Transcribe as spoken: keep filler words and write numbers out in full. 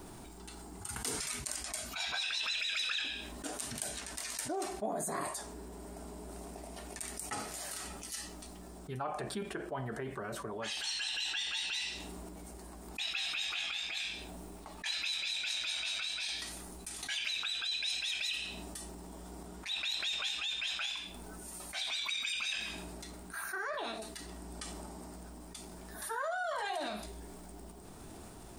What was that? You knocked a Q-tip on your paper, that's what it was.